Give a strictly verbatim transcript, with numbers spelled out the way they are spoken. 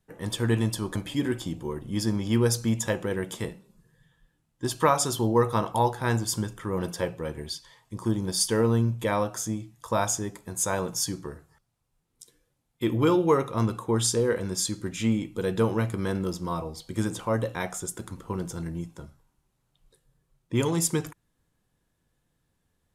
and turn it into a computer keyboard using the U S B typewriter kit. This process will work on all kinds of Smith Corona typewriters, including the Sterling, Galaxy, Classic, and Silent Super. It will work on the Corsair and the Super G, but I don't recommend those models because it's hard to access the components underneath them. The only Smith